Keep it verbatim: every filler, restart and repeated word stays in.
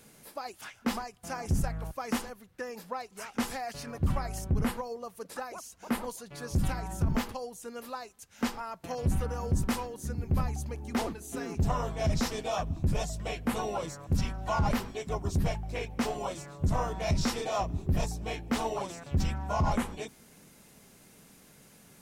Fight, Mike Tyson, sacrifice everything right. Passion of Christ with a roll of a dice. Most are just tights, I'm opposed in the light. I oppose to those opposed in the vice. Make you wanna say, turn that shit up, let's make noise. G five, nigga, respect cake boys. Turn that shit up, let's make noise. G five, nigga.